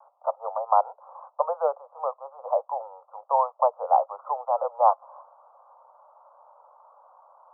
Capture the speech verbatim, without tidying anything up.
gặp nhiều may mắn. Còn bây giờ thì xin mời quý vị hãy cùng chúng tôi quay trở lại với không gian âm nhạc.